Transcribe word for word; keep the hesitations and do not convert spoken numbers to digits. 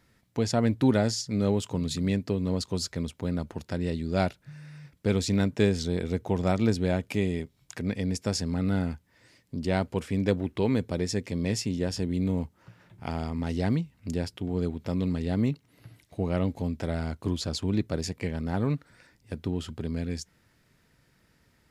pues aventuras, nuevos conocimientos, nuevas cosas que nos pueden aportar y ayudar. Pero sin antes re- recordarles, vea que en esta semana ya por fin debutó, me parece que Messi ya se vino a Miami, ya estuvo debutando en Miami, jugaron contra Cruz Azul y parece que ganaron, ya tuvo su primer